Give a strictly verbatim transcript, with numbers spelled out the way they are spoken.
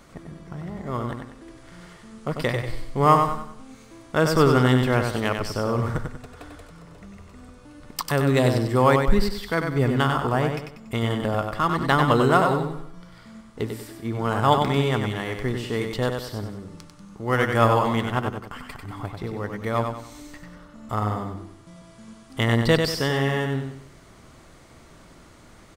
Okay. Okay. Well, this was an interesting episode. I hope you guys enjoyed. Please subscribe if you have not, like, and uh, comment down below if you want to help me. I mean, I appreciate tips and where to go. I mean, I, don't, I got no idea where to go. Um, and tips and